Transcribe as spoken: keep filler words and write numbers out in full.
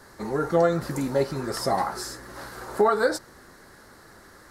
We're going to be making the sauce. For this,